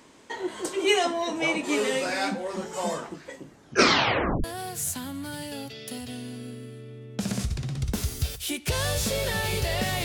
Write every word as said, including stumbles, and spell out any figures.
You don't want me to get it. That or the card.